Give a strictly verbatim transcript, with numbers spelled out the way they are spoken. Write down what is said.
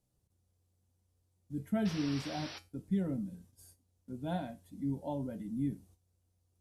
The treasure is at the Pyramids. That you already knew.